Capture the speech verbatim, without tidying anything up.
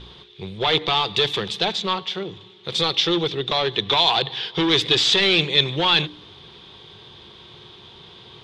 wipe out difference. That's not true. That's not true with regard to God, who is the same in one